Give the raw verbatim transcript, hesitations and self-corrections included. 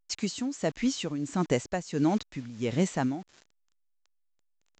La discussion s'appuie sur une synthèse passionnante publiée récemment